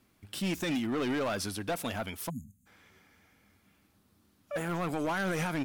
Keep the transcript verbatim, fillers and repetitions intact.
The key thing that you really realize is they're definitely having fun. And you're like, well, why are they having